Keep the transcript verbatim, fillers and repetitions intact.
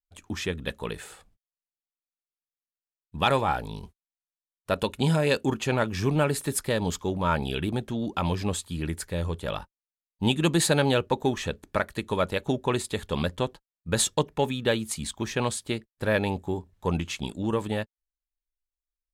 ať už je kdekoliv. Varování. Tato kniha je určena k žurnalistickému zkoumání limitů a možností lidského těla. Nikdo by se neměl pokoušet praktikovat jakoukoliv z těchto metod bez odpovídající zkušenosti, tréninku, kondiční úrovně